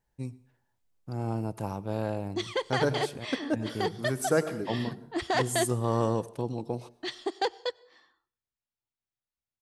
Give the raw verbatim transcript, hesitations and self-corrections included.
انا تعبان، مش قادر. بتتسكلت. هما بالظبط هما جم.